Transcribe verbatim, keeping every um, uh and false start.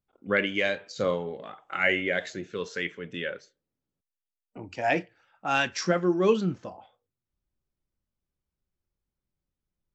ready yet. So I actually feel safe with Diaz. Okay. Uh, Trevor Rosenthal.